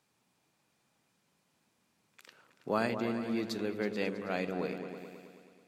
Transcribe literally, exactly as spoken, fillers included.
Why didn't you deliver them right away?